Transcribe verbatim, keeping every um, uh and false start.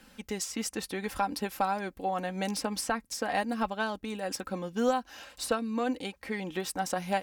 i det sidste stykke frem til Farøbroerne, men som sagt, så er den havarerede bil altså kommet videre, så mon ikke køen løsner sig her